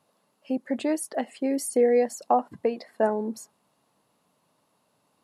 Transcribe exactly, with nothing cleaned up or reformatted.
He produced a few serious offbeat films.